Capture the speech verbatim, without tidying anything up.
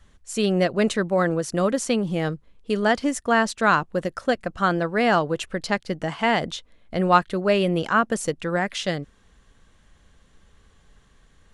Seeing that Winterbourne was noticing him, he let his glass drop with a click upon the rail which protected the hedge, and walked away in the opposite direction.